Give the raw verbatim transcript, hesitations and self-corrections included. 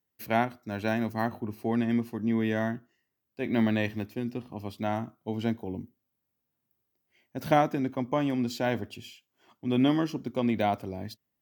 vraagt naar zijn of haar goede voornemen voor het nieuwe jaar, denk nummer negenentwintig alvast na over zijn column. Het gaat in de campagne om de cijfertjes, om de nummers op de kandidatenlijst.